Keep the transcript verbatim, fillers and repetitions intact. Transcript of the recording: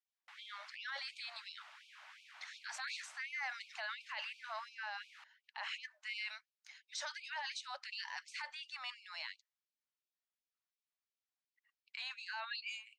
عليه تاني بقى. أصل أنا حاساه من كلامِك عليه إن هو حد مش هاقدر يقول عليه شاطر لأ، بس حد ييجي منّه يعني. إيه بيعمل إيه؟